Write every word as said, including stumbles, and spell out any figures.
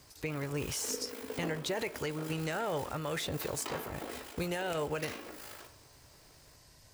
being released. Energetically, we know emotion feels different. We know what it